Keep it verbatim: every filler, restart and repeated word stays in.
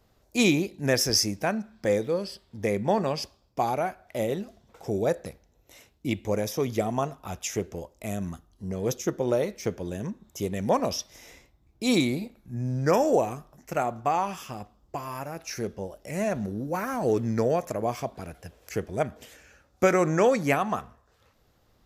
y necesitan pedos de monos para el cohete. Y por eso llaman a Triple M. No es Triple A, Triple M tiene monos. Y NOAA trabaja para Triple M. ¡Wow! NOAA trabaja para Triple M. Pero no llaman